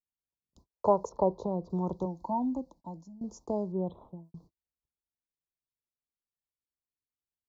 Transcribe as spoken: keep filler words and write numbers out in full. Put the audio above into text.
как скачать mortal kombat одиннадцатая версия